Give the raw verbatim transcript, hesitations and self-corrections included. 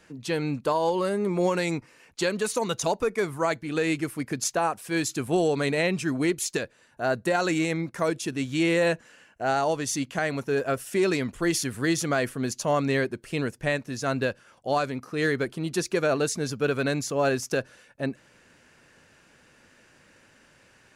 Jim Dolan. Morning, Jim. Just on the topic of rugby league, if we could start first of all, I mean, Andrew Webster, uh, Dally M Coach of the Year, uh, obviously came with a, a fairly impressive resume from his time there at the Penrith Panthers under Ivan Cleary. But can you just give our listeners a bit of an insight as to... and